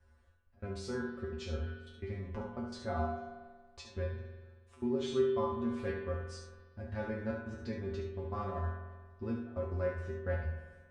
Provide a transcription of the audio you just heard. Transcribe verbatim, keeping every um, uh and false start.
An absurd creature, speaking broad Scotch, timid, foolishly fond of favourites, and having none of the dignity of a monarch, lived out a lengthy reign.